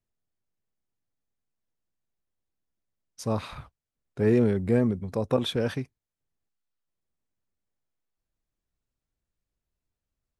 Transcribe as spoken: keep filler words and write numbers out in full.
صح. انت ايه جامد، متعطلش يا اخي.